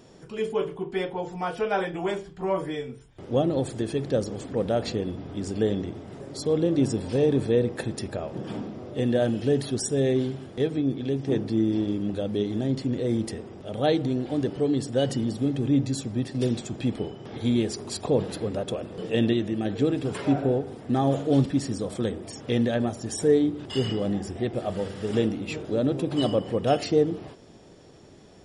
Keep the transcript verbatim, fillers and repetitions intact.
Clifford Kupeko of Mashonaland West Province. One of the factors of production is land. So land is very, very critical. And I'm glad to say, having elected Mugabe in nineteen eighty, riding on the promise that he is going to redistribute land to people, he has scored on that one. And the majority of people now own pieces of land. And I must say, everyone is happy about the land issue. We are not talking about production.